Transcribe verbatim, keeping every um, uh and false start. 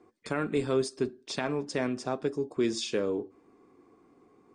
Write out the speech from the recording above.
Currently hosts the Channel ten topical quiz show.